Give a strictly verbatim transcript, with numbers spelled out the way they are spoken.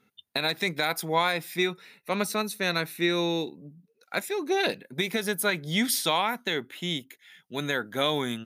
And I think that's why I feel if I'm a Suns fan, I feel I feel good because it's like you saw at their peak when they're going